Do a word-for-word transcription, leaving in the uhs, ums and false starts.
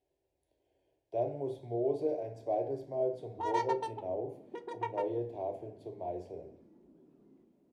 Dann muss Mose ein zweites Mal zum Horeb hinauf, um neue Tafeln zu meißeln.